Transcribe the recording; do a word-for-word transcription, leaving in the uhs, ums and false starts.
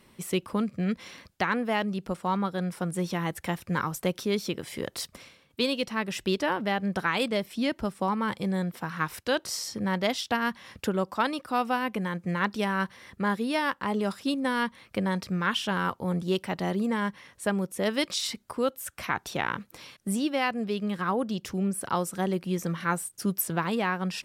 Sekunden. Dann werden die Performerinnen von Sicherheitskräften aus der Kirche geführt. Wenige Tage später werden drei der vier PerformerInnen verhaftet. Nadezhda Tolokonnikova, genannt Nadja, Maria Aljochina, genannt Mascha und Jekaterina Samutsevich, kurz Katja. Sie werden wegen Rowdytums aus religiösem Hass zu zwei Jahren